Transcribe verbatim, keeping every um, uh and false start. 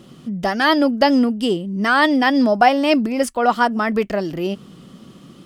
ದನ ನುಗ್ದಂಗ್ ನುಗ್ಗಿ ನಾನ್ ನನ್ ಮೊಬೈಲ್ನೇ ಬೀಳಿಸ್ಕೊಳೋ ಹಾಗ್ ಮಾಡ್ಬಿಟ್ರಲ್ರೀ!